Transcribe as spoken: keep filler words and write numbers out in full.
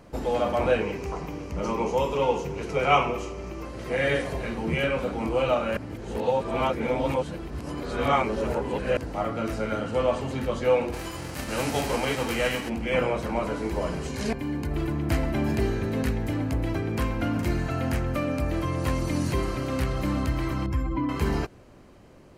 Toda la pandemia, pero nosotros esperamos que el gobierno se conduela de nosotros, tenemos para que se les resuelva su situación de un compromiso que ya ellos cumplieron hace más de cinco años.